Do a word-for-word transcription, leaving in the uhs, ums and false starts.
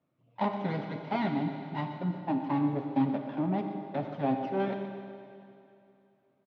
After his retirement, Maxim spent time as a stand-up comic, restaurateur